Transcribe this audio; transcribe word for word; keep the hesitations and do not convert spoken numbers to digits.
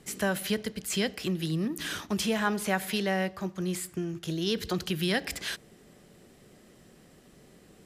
Das ist der vierte Bezirk in Wien und hier haben sehr viele Komponisten gelebt und gewirkt.